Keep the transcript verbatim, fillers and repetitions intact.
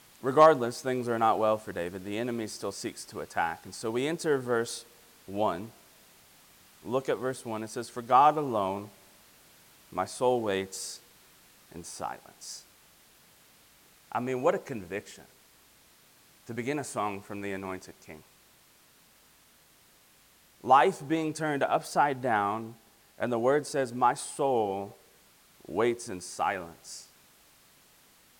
Regardless, things are not well for David. The enemy still seeks to attack. And so we enter verse one. Look at verse one. It says, "For God alone, my soul waits in silence." I mean, what a conviction to begin a song from the Anointed King. Life being turned upside down, and the word says, "My soul waits in silence."